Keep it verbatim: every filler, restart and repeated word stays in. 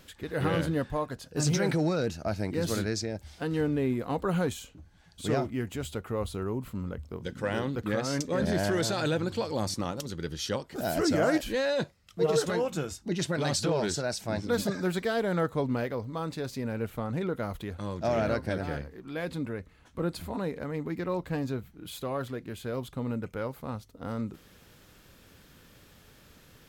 Just get your hands yeah. in your pockets. It's and a drink of word, I think, yes, is what it is, yeah. And you're in the Opera House. So yeah. you're just across the road from like the the Crown. The, the yes. Crown. Well, yeah. you threw us out at eleven o'clock last night. That was a bit of a shock. Yeah, threw you out? Yeah. We just, went, we just went next door, so that's fine. Listen, there's a guy down there called Michael, Manchester United fan. He'll look after you. Oh, all right, okay, okay. Uh, legendary. But it's funny. I mean, we get all kinds of stars like yourselves coming into Belfast, and